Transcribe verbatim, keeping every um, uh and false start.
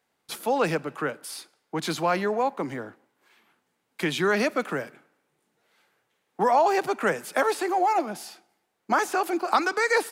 It's full of hypocrites, which is why you're welcome here, because you're a hypocrite. We're all hypocrites, every single one of us. Myself included. I'm the biggest.